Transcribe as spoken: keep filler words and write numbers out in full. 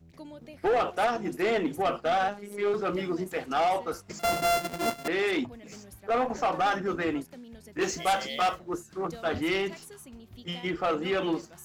Como ter... Boa tarde, Dene. Boa tarde, meus amigos internautas. Ei, estava com saudade, viu, Dene? Desse bate-papo gostoso da gente. E fazíamos